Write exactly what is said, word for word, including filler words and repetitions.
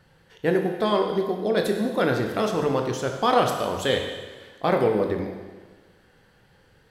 Ja niin kun, tää on, niin kun olet sit mukana siinä transformaatiossa, ja parasta on se arvonluonti